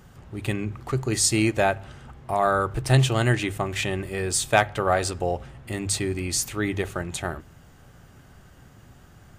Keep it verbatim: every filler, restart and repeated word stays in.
we can quickly see that our potential energy function is factorizable into these three different terms.